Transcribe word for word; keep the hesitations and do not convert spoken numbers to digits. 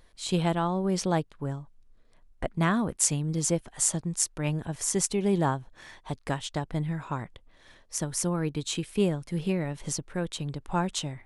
She had always liked Will, but now it seemed as if a sudden spring of sisterly love had gushed up in her heart, so sorry did she feel to hear of his approaching departure.